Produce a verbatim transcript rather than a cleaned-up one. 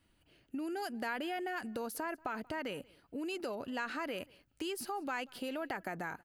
ᱱᱩᱱᱟᱹᱜ ᱫᱟᱲᱮᱭᱟᱱᱟᱜ ᱫᱚᱥᱟᱨ ᱯᱟᱦᱴᱟ ᱨᱮ ᱩᱱᱤ ᱫᱚ ᱞᱟᱦᱟᱨᱮ ᱛᱤᱥᱦᱚᱸ ᱵᱟᱭ ᱠᱷᱮᱞᱚᱸᱰ ᱟᱠᱟᱫᱟ ᱾